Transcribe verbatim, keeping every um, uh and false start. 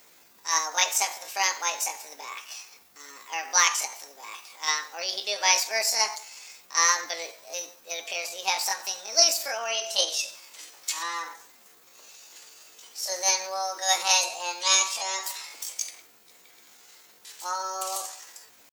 Uh, white set for the front, white set for the back. Uh, or black set for the back. Uh, or you can do vice versa. Um, but it, it, it appears that you have something, at least for orientation. Um, so then we'll go ahead and match up all